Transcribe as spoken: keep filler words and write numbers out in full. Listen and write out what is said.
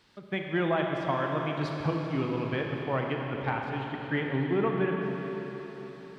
I think real life is hard. Let me just poke you a little bit before I get to the passage to create a little bit of